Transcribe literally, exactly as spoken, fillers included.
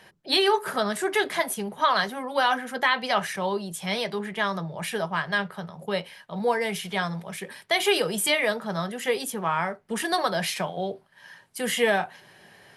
也有可能说这个看情况了，就是如果要是说大家比较熟，以前也都是这样的模式的话，那可能会呃默认是这样的模式。但是有一些人可能就是一起玩儿不是那么的熟，就是。